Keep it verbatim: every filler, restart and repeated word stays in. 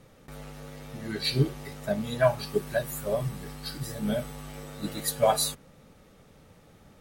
Le jeu est un mélange de plates-formes, de shoot'em up et d'exploration.